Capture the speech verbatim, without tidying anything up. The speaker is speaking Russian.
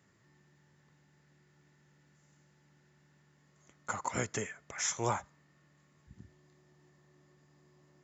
какой ты пошла